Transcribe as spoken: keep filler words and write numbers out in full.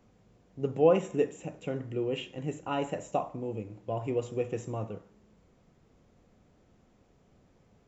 The boy's lips had turned bluish and his eyes had stopped moving while he was with his mother.